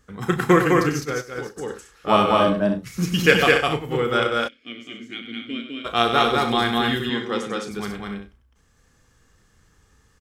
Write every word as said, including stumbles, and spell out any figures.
according to Sky Sports. One uh, men. Yeah, yeah, before that. that. Uh, that was mine. You, you were impressed and disappointed.